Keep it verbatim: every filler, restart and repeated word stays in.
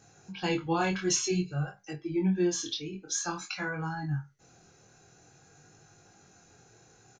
He played wide receiver at the University of South Carolina.